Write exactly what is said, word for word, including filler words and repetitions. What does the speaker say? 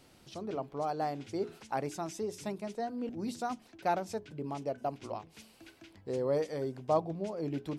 de l'emploi à l'A N P a recensé cinquante et un mille huit cent quarante-sept demandeurs d'emploi. Et ouais, Gbagoumo et le taux